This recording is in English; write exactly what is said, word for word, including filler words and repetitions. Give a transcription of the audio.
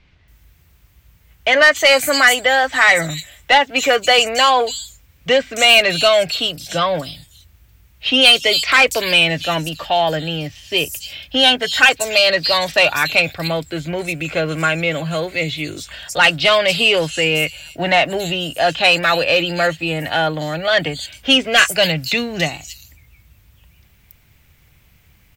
And let's say if somebody does hire him, that's because they know this man is going to keep going. He ain't the type of man that's going to be calling in sick. He ain't the type of man that's going to say, I can't promote this movie because of my mental health issues. Like Jonah Hill said when that movie uh, came out with Eddie Murphy and uh, Lauren London. He's not going to do that.